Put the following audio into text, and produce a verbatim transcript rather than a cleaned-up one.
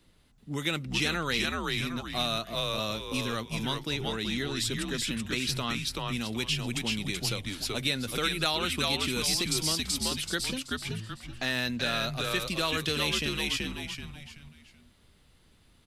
We're going to generate, generate uh, uh, uh, either a, a monthly or a yearly subscription, subscription based on, based on you know which you know, which, which one you do. So, you do. so again, the thirty dollars will get you a six month six subscription, subscription, and uh, a fifty dollar donation. donation